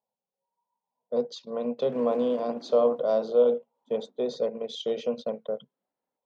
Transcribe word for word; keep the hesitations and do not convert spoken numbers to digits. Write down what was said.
Which minted money and served as a justice administration center.